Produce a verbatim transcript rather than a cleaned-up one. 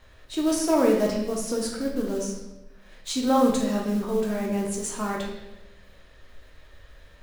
She was sorry that he was so scrupulous. She longed to have him hold her against his heart.